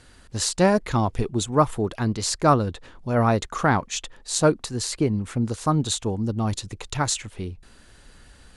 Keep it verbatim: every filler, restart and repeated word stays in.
The stair carpet was ruffled and discoloured where I had crouched, soaked to the skin from the thunderstorm the night of the catastrophe.